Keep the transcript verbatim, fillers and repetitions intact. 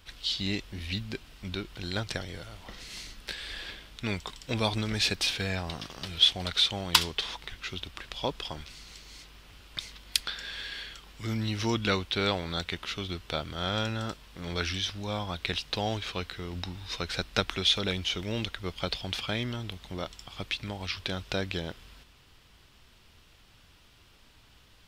qui est vide de l'intérieur. Donc on va renommer cette sphère sans l'accent et autres quelque chose de plus propre. Au niveau de la hauteur, on a quelque chose de pas mal. On va juste voir à quel temps. Il faudrait que, au bout, il faudrait que ça tape le sol à une seconde, donc à peu près à trente frames. Donc on va rapidement rajouter un tag